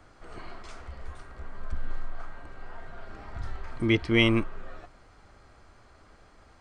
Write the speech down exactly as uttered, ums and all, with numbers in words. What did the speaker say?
between